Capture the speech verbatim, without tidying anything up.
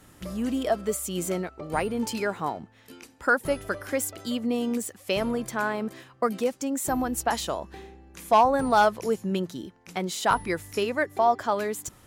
beauty of the season right into your home. Perfect for crisp evenings, family time, or gifting someone special. Fall in love with Minky and shop your favorite fall colors.